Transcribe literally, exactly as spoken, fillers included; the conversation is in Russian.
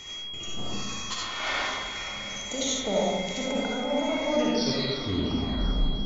Ты что, это какая-то курица?